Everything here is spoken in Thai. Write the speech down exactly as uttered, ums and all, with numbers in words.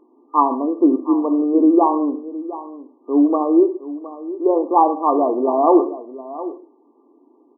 อ่านหนังสือพิมพ์วันนี้หรือยังรู้ไหมเรื่องการข่าวใหญ่แล้ว